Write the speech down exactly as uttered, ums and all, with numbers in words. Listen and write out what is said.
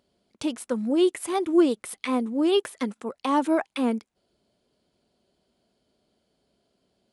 It takes them weeks and weeks and weeks and forever and